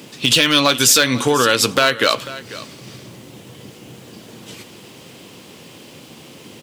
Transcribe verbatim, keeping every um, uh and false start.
He came in like the second quarter as a backup.